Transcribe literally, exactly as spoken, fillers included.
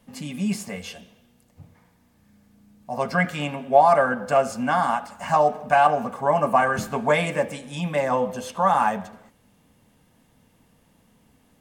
T V station. Although drinking water does not help battle the coronavirus the way that the email described,